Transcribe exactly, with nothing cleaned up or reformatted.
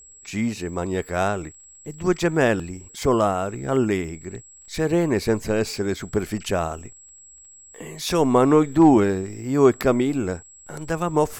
uccise maniacali, e due gemelli solari, allegre, serene senza essere superficiali. Insomma, noi due, io e Camilla, andavamo a